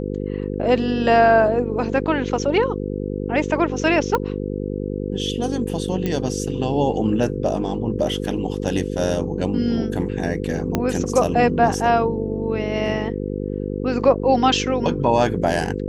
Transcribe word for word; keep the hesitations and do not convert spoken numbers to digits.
ال هتاكل الفاصوليا؟ عايز تاكل فاصوليا الصبح؟ مش لازم فاصوليا، بس اللي هو اومليت بقى معمول باشكال مختلفة وجنبه امم كام حاجة، ممكن وسجق سلمون مثلا. بقى و... وسجق ومشروم. وجبة وجبة يعني.